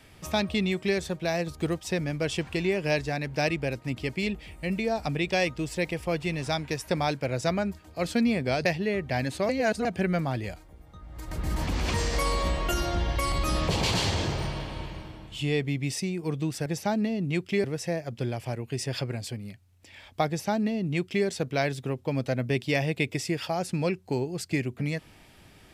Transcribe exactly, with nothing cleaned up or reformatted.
पाकिस्तान की nuclear suppliers group से membership के लिए गैर जानिबदारी बरतने की अपील। इंडिया अमेरिका एक दूसरे के फौजी निज़ाम के इस्तेमाल पर रजामंद। और सुनिएगा, पहले डायनासोर या फिर मेमालिया। ये बीबीसी उर्दू पाकिस्तान ने न्यूक्लियर से अब्दुल्ला फारूकी से खबरें सुनिए। पाकिस्तान ने न्यूक्लियर सप्लायर्स ग्रुप को मुतनब्बे किया है कि किसी खास मुल्क को उसकी रुकनीत